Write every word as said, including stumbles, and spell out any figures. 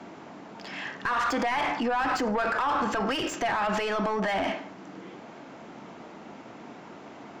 After that, you are to work out with the weights that are available there.